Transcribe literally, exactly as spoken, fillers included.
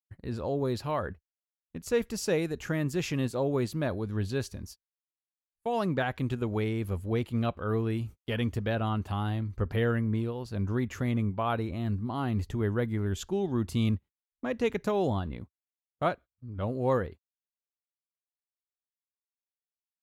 is always hard. It's safe to say that transition is always met with resistance. Falling back into the wave of waking up early, getting to bed on time, preparing meals, and retraining body and mind to a regular school routine might take a toll on you. But don't worry.